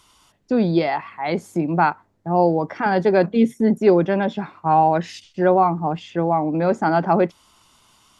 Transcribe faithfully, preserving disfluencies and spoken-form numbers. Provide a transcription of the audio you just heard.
就也还行吧。然后我看了这个第四季，我真的是好失望好失望，我没有想到他会